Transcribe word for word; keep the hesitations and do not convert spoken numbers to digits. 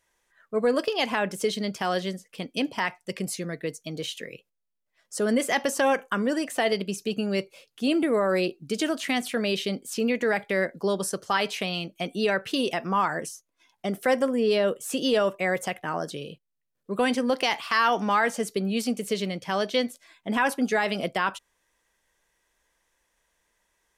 where we're looking at how decision intelligence can impact the consumer goods industry. So in this episode, I'm really excited to be speaking with Guillaume Derory, Digital Transformation Senior Director, Global Supply Chain and E R P at Mars, and Fred Lelio, C E O of Aera Technology. We're going to look at how Mars has been using decision intelligence and how it's been driving adoption.